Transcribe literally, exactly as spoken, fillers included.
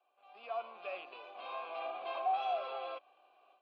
The unveiling.